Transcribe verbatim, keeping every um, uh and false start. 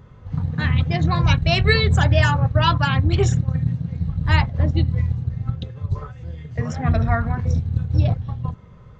Alright, this is one of my favorites. I did on LeBron, but I missed one. Alright, let's do this. Is this one of the hard ones? Yeah.